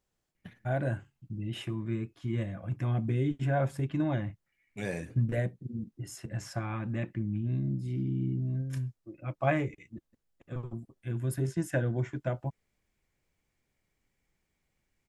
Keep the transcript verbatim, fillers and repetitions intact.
Cara, deixa eu ver aqui. É, ó, então a B já sei que não é. É. Dep, esse- essa Depmind. Rapaz, eu, eu vou ser sincero, eu vou chutar por.